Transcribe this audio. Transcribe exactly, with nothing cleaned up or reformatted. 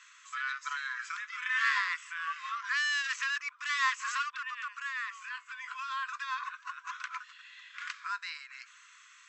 Eh, sono di Brescia, saluto tutto Brescia. Cazzo mi guarda. Va bene.